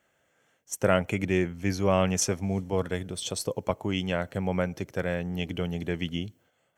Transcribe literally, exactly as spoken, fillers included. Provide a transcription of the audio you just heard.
stránky, kdy vizuálně se v moodboardech dost často opakují nějaké momenty, které někdo někde vidí.